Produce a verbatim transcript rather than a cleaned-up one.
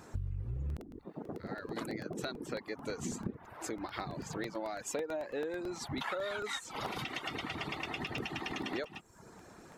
Alright, we're going to attempt to get this to my house. The reason why I say that is because, yep,